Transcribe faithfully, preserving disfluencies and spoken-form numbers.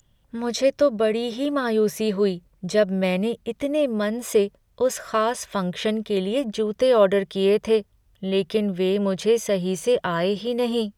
मुझे तो बड़ी ही मायूसी हुई जब मैंने इतने मन से उस ख़ास फंक्शन के लिए जूते ऑर्डर किए थे, लेकिन वे मुझे सही से आए ही नहीं।